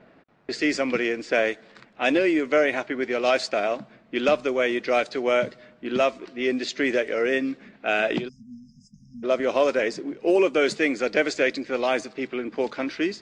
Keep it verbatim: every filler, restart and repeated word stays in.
to see somebody and say, I know you're very happy with your lifestyle, you love the way you drive to work, you love the industry that you're in, uh, you love your holidays. All of those things are devastating to the lives of people in poor countries.